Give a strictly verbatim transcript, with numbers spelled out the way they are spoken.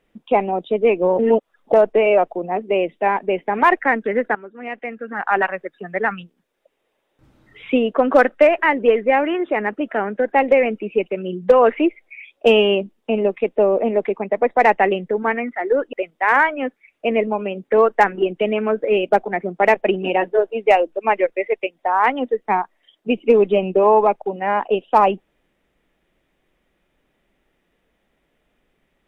que anoche llegó un lote de vacunas de esta, de esta marca, entonces estamos muy atentos a, a la recepción de la misma. Sí, con corte al diez de abril se han aplicado un total de veintisiete mil dosis, eh, en lo que to, en lo que cuenta pues para talento humano en salud, treinta años. En el momento también tenemos eh, vacunación para primeras dosis de adulto mayor de setenta años, se está distribuyendo vacuna eh, Pfizer.